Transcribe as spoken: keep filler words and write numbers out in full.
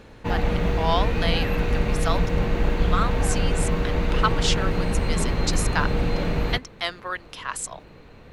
but it all lay with the result of Malmsey's and Papa Sherwood's visit to Scotland and Embrun Castle.